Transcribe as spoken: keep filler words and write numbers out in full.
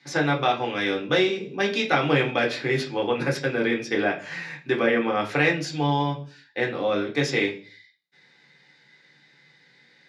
Asan na ba ako ngayon? May makikita mo yung batchmates mo kung nasaan na rin sila. 'Di ba, yung mga friends mo and all. Kasi